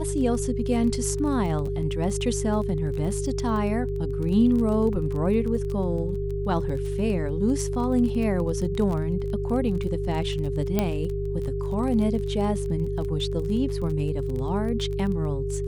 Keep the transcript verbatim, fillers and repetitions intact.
Graciosa began to smile and dressed herself in her best attire, a green robe embroidered with gold, while her fair, loose-falling hair was adorned, according to the fashion of the day, with a coronet of jasmine of which the leaves were made of large emeralds.